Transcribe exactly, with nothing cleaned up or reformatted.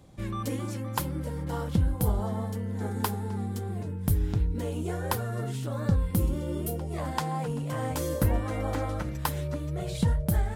你紧紧地抱着我，没有说你爱爱我，你没说爱。